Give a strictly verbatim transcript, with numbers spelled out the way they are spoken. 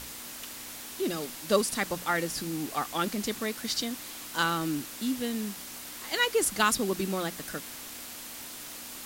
you know, those type of artists who are on contemporary Christian, um, even, and I guess gospel would be more like the Kirk